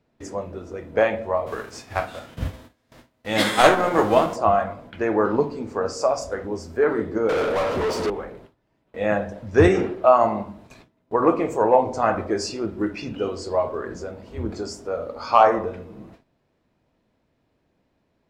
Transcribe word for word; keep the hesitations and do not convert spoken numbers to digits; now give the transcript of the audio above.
when those like bank robberies happen. And I remember one time they were looking for a suspect who was very good at what he was doing. And they um, were looking for a long time because he would repeat those robberies and he would just uh, hide and